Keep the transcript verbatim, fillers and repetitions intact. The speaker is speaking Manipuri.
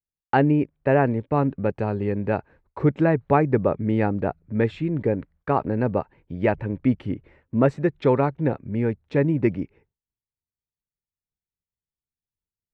ꯑꯅꯤ ꯇꯔꯥꯅꯤꯄꯥꯟ ꯕꯠꯇꯥꯂꯤꯌꯟꯗ ꯈꯨꯠꯂꯥꯏ ꯄꯥꯏꯗꯕ ꯃꯤꯌꯥꯝꯗ ꯃꯦꯁꯤꯟ ꯒꯟ ꯀꯥꯞꯅꯅꯕ ꯌꯥꯊꯪ ꯄꯤꯈꯤ, ꯃꯁꯤꯗ ꯆꯥꯎꯔꯥꯛꯅ ꯃꯤꯑꯣꯏ ꯆꯅꯤꯗꯒꯤ